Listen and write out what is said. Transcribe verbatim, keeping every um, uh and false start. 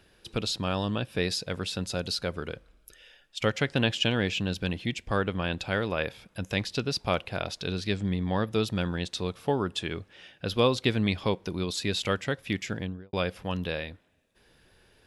It's put a smile on my face ever since I discovered it. Star Trek The Next Generation has been a huge part of my entire life, and thanks to this podcast, it has given me more of those memories to look forward to, as well as given me hope that we will see a Star Trek future in real life one day.